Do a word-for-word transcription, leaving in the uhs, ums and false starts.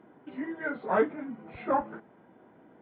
Genius, I can chuck